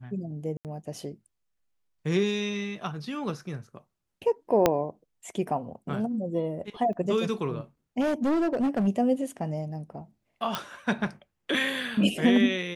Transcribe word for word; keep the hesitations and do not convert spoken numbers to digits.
はい。なんで、でも私、ええー、あ、ジオが好きなんですか？結構好きかも。なはので、い。え、早く出どうてほしい。いうところが？え、どういうとこ、なんか見た目ですかね、なんか。あ、見た目。え